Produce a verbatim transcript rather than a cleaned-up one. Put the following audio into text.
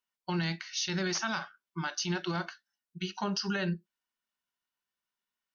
Honek xede bezala, matxinatuak bi kontsulen